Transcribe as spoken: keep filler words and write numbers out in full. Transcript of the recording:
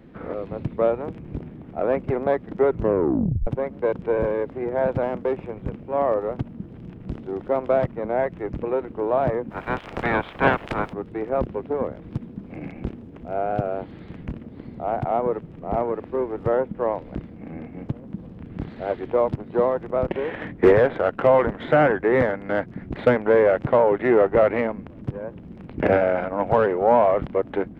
Uh, Mister President, I think he'll make a good move. I think that uh, if he has ambitions in Florida to come back in active political life, that this would be a step that would be helpful to him. Uh, I, I would I would approve it very strongly. Mm-hmm. Have you talked with George about this? Yes, I called him Saturday, and uh, the same day I called you, I got him. Yes. Uh, I don't know where he was, but uh,